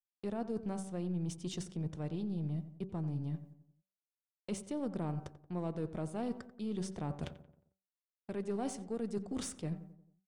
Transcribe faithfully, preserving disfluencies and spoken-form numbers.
и радует нас своими мистическими творениями и поныне. Эстела Грант, молодой прозаик и иллюстратор. Родилась в городе Курске.